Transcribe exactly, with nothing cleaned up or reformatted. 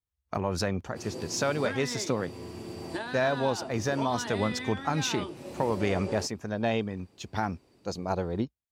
a lot of Zen practitioners. So anyway, here's the story. There was a Zen master once called Anshin, probably I'm guessing from the name in Japan, doesn't matter really.